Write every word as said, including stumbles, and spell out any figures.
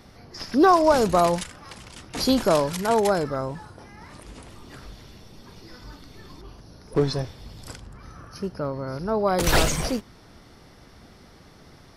No way, bro. Chico, no way, bro. What you say? Chico, bro. No way, bro. Chico.